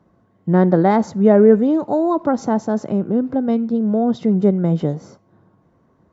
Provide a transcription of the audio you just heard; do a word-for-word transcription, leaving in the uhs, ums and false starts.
Nonetheless we are reviewing all our processes and implementing more stringent measures